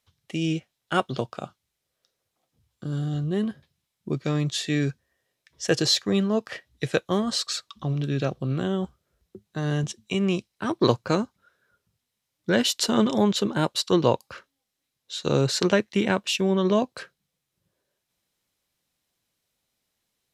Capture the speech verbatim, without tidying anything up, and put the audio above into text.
the app locker. And then we're going to set a screen lock if it asks. I'm going to do that one now. And in the app locker, let's turn on some apps to lock. So select the apps you want to lock.